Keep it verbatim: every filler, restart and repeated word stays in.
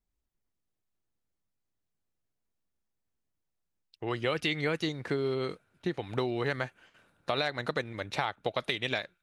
โอ้ยเยอะจริงเยอะจริงคือที่ผมดูใช่ไหมตอนแรกมันก็เป็นเหมือนฉากปกตินี่แหละ